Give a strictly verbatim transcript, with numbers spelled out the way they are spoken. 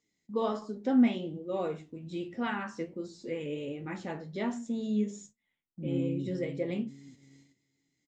Gosto também, lógico, de clássicos, eh, Machado de Assis, eh, José de Hum, Alencar.